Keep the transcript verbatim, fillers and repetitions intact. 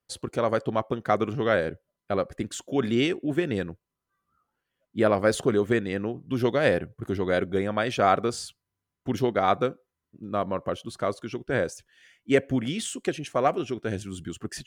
porque ela vai tomar pancada do jogo aéreo. Ela tem que escolher o veneno. E ela vai escolher o veneno do jogo aéreo, porque o jogo aéreo ganha mais jardas por jogada, na maior parte dos casos, que o jogo terrestre. E é por isso que a gente falava do jogo terrestre dos Bills, porque se